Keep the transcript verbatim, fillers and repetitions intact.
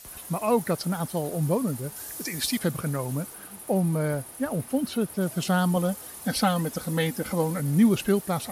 Maar ook dat een aantal omwonenden het initiatief hebben genomen om, uh, ja, om fondsen te verzamelen. En samen met de gemeente gewoon een nieuwe speelplaats